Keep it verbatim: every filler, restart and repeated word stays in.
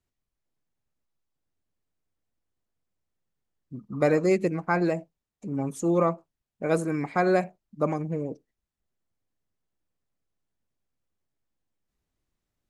بلدية المحلة، المنصورة، غزل المحلة، دمنهور.